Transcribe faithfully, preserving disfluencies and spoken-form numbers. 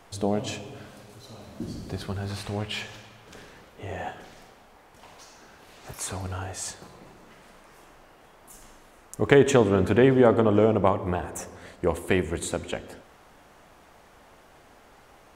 Storage. This one has a storage. Yeah. That's so nice. Okay, children, today we are going to learn about math, your favorite subject.